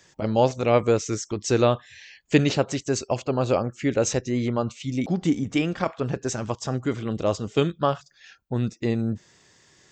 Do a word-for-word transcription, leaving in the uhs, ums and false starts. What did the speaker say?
Bei Mothra versus. Godzilla, finde ich, hat sich das oft einmal so angefühlt, als hätte jemand viele gute Ideen gehabt und hätte es einfach zusammengewürfelt und daraus einen Film gemacht. Und in